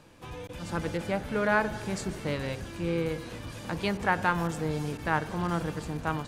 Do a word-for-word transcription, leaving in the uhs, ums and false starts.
Nos apetecía explorar qué sucede, qué, a quién tratamos de imitar, cómo nos representamos.